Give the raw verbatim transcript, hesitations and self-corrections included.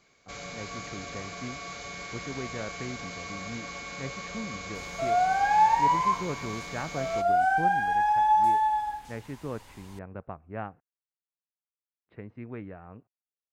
乃是出于甘心，不是为着卑鄙的利益，乃是出于热切；也不是做主辖管所委托你们的产业，乃是做群羊的榜样。诚心喂养，